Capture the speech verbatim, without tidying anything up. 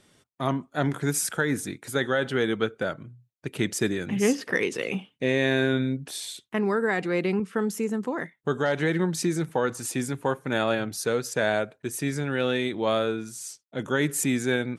Um, I'm. This is crazy because I graduated with them, the Cape Cityans. It is crazy. And and we're graduating from season four. We're graduating from season four. It's a season four finale. I'm so sad. The season really was a great season.